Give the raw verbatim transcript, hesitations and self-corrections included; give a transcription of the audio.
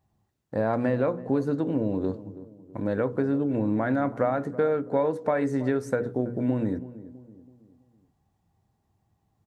É a melhor coisa do mundo. A melhor coisa do mundo. Mas na prática, quais os países deu certo com o comunismo?